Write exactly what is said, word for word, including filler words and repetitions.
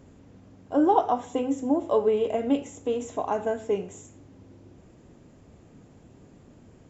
a lot of things move away and make space for other things